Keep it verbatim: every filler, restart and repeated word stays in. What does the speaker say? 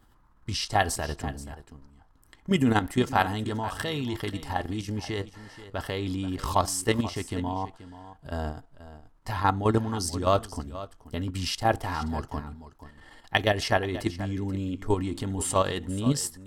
بیشتر سرتون میاد. میدونم توی فرهنگ ما خیلی خیلی ترویج میشه و خیلی خواسته میشه که ما تحملمون رو زیاد کنیم، یعنی بیشتر تحمل کنیم. اگر شرایط بیرونی طوریه که مساعد نیست،